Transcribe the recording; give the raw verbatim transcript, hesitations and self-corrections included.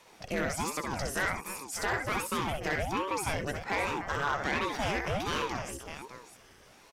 Irresistible Designs. Start by saving thirty-three percent with Prime on all body care and candles.